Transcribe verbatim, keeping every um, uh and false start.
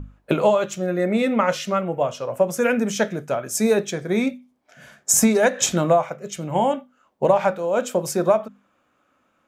ال OH من اليمين مع الشمال مباشرة، فبصير عندي بالشكل التالي سي اتش ثلاثة سي اتش، لأن راحت H من هون وراحت OH، فبصير رابطة